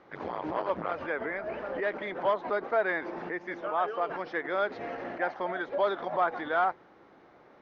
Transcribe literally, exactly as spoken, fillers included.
Com a nova praça de eventos, e aqui em Poços não é diferente. Esse espaço aconchegante que as famílias podem compartilhar